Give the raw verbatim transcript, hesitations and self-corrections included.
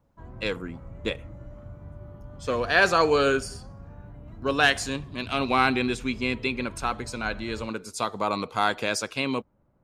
every day. So as I was relaxing and unwinding this weekend, thinking of topics and ideas I wanted to talk about on the podcast, I came up